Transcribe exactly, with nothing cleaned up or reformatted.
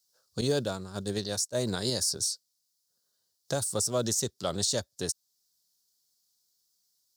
og jødene hadde vilja steine Jesus. Derfor var disiplene skeptiske.